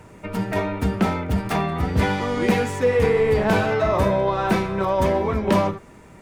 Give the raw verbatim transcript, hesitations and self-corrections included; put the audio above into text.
We'll say hello and no one will